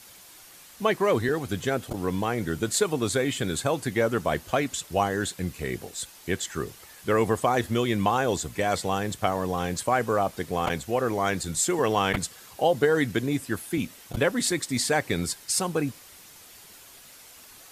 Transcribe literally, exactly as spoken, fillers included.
Mike Rowe here with a gentle reminder that civilization is held together by pipes, wires, and cables. It's true. There are over five million miles of gas lines, power lines, fiber optic lines, water lines, and sewer lines, all buried beneath your feet. And every sixty seconds, somebody